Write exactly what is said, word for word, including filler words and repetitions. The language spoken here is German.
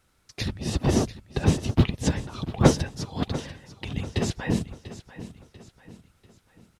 Krimis wissen, dass die Polizei nach Mustern sucht, gelingt es meist nicht.